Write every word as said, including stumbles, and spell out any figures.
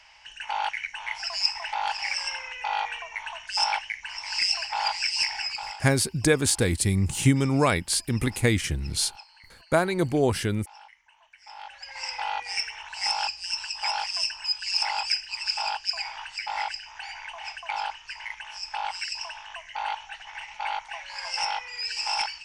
has devastating human rights implications. Banning abortion